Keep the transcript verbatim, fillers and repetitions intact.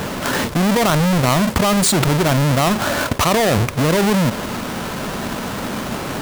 일본 아닙니다. 프랑스, 독일 아닙니다. 바로 여러분